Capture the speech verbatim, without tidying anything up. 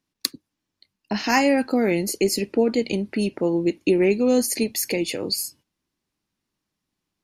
A higher occurrence is reported in people with irregular sleep schedules.